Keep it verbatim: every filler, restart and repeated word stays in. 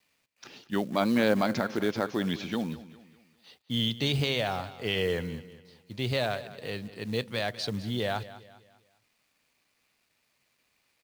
Jo, mange, mange tak for det, tak for invitationen. I det her, øh, i det her øh, netværk, som vi er,